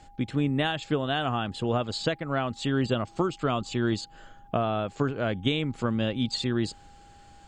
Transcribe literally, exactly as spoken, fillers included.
between Nashville and Anaheim. So we'll have a second-round series and a first-round series, uh, first, uh, game from uh, each series.